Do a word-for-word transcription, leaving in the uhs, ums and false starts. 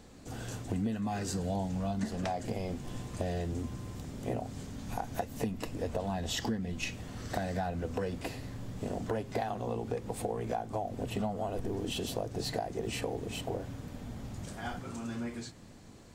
We minimized the long runs in that game, and you know, I, I think at the line of scrimmage, kind of got him to break, you know, break down a little bit before he got going. What you don't want to do is just let this guy get his shoulders square. It happened when they make us.